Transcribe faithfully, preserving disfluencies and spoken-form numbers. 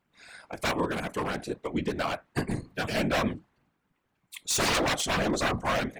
I thought we were going to have to rent it, but we did not. And um, so I watched it on Amazon Prime,